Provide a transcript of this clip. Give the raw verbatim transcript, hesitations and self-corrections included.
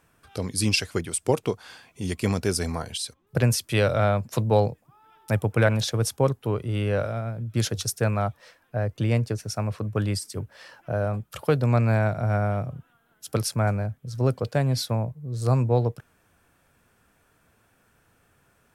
там, з інших видів спорту, якими ти займаєшся? В принципі, футбол – найпопулярніший вид спорту, і більша частина клієнтів – це саме футболістів. Приходять до мене спортсмени з великого тенісу, з гандболу.